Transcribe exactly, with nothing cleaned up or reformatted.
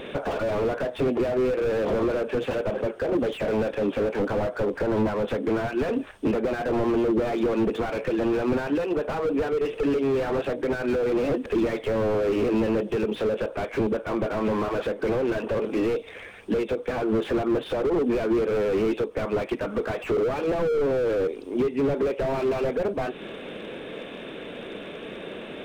አምላካችን እግዚአብሔር በመረጠው ስለተፈቀደ በቸርነቱም ስለተንከባከበን እናመሰግናለን እንደገና ደግሞ ምንያየው እንድትባረክልን ለምናለን በጣም እግዚአብሔር ይስጥልኝ ያመሰግናለሁ እኔ ጥያቄው ይሄንን እድልም ስለሰጣችሁ በጣም በጣም ነው ማመሰግነው እናንተ ሁሉ ጊዜ ለኢትዮጵያ ህዝብ ስለምትሰሩ እግዚአብሔር የኢትዮጵያ አምላክ ይጠብቃችሁ ዋናው የዚህ መግለጫው ዋና ነገር ባል